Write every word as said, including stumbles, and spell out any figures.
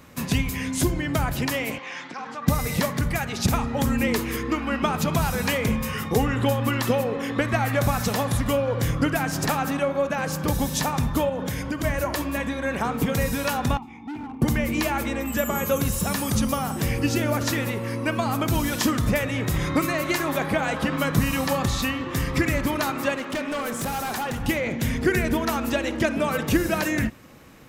숨이 막히네. 답답함이 혀끝까지 차오르네. 눈물마저 마르네. 울고 물고 매달려봤자 헛수고 널 다시 찾으려고 다시 또 꾹 참고 늘 외로운 날들은 한편의 드라마. 품의 이야기는 제발 더 이상 묻지마. 이제 확실히 내 마음을 보여줄 테니 넌 내게로 가까이 긴 말 필요 없이. 그래도 남자니까 널 사랑할게. 그래도 남자니까 널 기다릴